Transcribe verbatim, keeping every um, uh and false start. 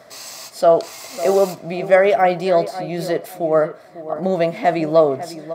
So it will be very ideal to use it for moving heavy loads.